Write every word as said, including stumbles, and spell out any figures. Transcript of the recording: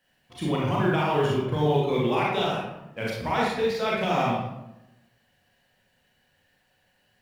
to one hundred dollars with promo code LOCKEDON. That's prize picks dot com.